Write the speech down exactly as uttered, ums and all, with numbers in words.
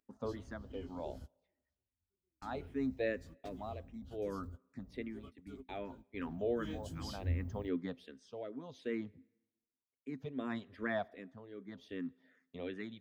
thirty-seventh overall. I think that a lot of people are continuing to be out, you know, more and more out on Antonio Gibson. So I will say, if in my draft Antonio Gibson, you know, is eighty